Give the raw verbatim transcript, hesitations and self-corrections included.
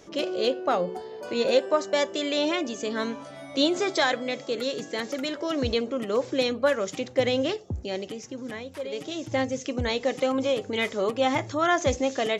के एक पाव। तो ये एक पाव सफ़ेद तिल लिए हैं जिसे हम तीन से चार मिनट के लिए इस तरह से बिल्कुल मीडियम टू लो फ्लेम पर रोस्टेड करेंगे, यानी कि इसकी भुनाई करें। देखिए इस तरह से इसकी भुनाई करते हुए मुझे एक मिनट हो गया है। थोड़ा सा इसने कलर